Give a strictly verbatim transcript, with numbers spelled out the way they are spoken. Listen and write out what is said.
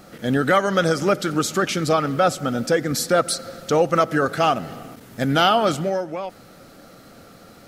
And your government has lifted restrictions on investment and taken steps to open up your economy. And now, as more wealth